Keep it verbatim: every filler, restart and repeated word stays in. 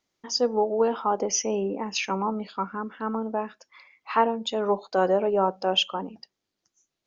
محض وقوع حادثهای از شما میخواهم همان وقت هر آنچه رخ داده را یادداشت کنید.